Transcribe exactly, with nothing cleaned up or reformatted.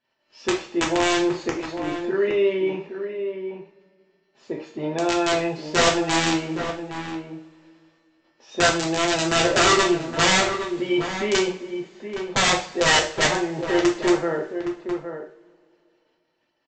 sixty-one, sixty-three, sixty-nine, seventy, seventy-nine. I'm at everything's D C, D C, offset one hundred thirty-two hertz.